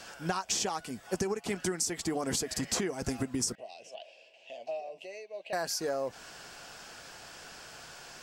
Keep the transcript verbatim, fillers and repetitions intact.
not shocking. If they would have came through in sixty-one or sixty-two, I think we'd be surprised. Uh, Gabe Ocasio